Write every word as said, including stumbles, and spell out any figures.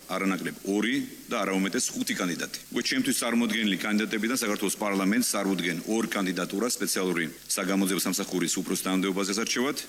არანაკლებ ორი და არაუმეტეს ხუთი კანდიდატი. უკვე ჩემთვის წარმოუდგენელი კანდიდატებიდან საქართველოს პარლამენტს წარუდგენ ორ კანდიდატურას სპეციალური საგამოძიებო სამსახურის უფროს თანამდებობაზე ასარჩევად.